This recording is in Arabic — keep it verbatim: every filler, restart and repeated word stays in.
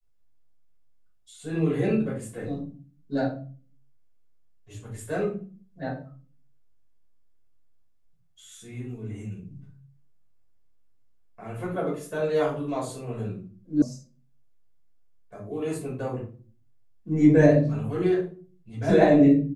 الصين والهند، باكستان. مم. لا. مش باكستان. لا. الصين والهند. على فكرة باكستان ليها حدود مع الصين والهند. بس. طب قول اسم الدولة. نيبال. منغوليا. نيبال. لا، نيبال.